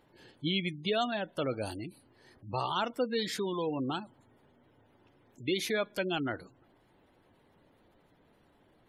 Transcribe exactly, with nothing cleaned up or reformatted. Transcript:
ఈ విద్యావేత్తలు కానీ భారతదేశంలో ఉన్న దేశవ్యాప్తంగా అన్నాడు